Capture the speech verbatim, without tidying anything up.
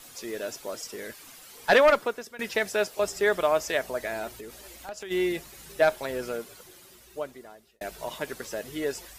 to get S plus tier. I didn't want to put this many champs as S plus tier, but honestly, I feel like I have to. Master Yi definitely is a one v nine champ, one hundred percent. He is